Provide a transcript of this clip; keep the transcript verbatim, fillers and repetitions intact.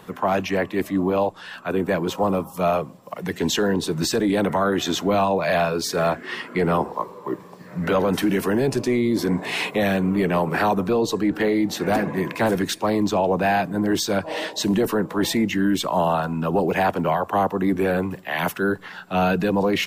the project, if you will. I think that was one of uh, the concerns of the city and of ours as well, as, uh, you know, we're billing two different entities, and, and, you know, how the bills will be paid. So that it kind of explains all of that. And then there's uh, some different procedures on uh, what would happen to our property then after uh, demolition.